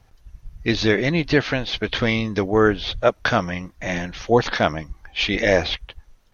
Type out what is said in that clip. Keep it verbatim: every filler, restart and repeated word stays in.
“Is there any difference between the words ‘upcoming’ and ‘forthcoming’?” she asked.